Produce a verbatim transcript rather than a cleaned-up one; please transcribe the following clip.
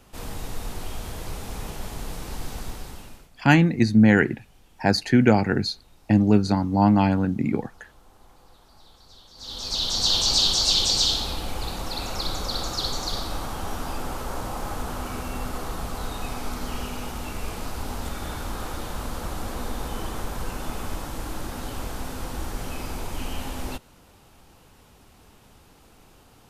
Hine is married, has two daughters, and lives on Long Island, New York.